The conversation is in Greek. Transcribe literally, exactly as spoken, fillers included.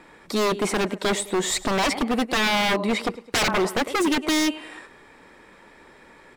και τις ερωτικές τους σκηνές, και επειδή το ντυούσε και πάρα πολλές τέτοιες, γιατί